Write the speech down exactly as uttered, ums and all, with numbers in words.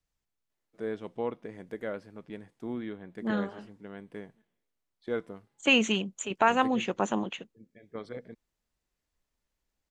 de soporte, gente que a veces no tiene estudios, gente que a veces No. simplemente, ¿cierto? Sí, sí, sí, pasa Gente que, mucho, pasa mucho. entonces,